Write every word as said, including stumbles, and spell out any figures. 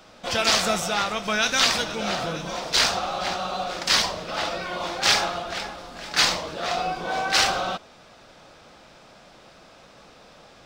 کرم از زهرا باید هم تکون میکنه.